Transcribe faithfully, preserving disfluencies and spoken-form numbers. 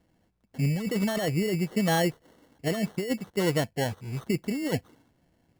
E muitas maravilhas e sinais eram feitos pelos apóstolos. Os que criam